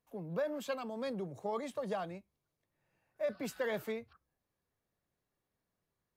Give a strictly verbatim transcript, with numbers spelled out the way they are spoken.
μπαίνουν σε ένα momentum χωρίς το Γιάννη, επιστρέφει